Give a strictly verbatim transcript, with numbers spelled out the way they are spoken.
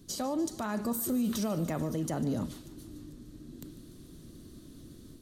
Llond bag o ffrwydron gafodd ei danio.